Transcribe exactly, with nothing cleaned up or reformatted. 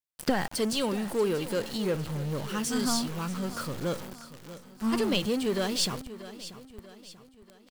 对，曾经我遇过有一个艺人朋友，他是喜欢喝可乐，他就每天觉得哎小。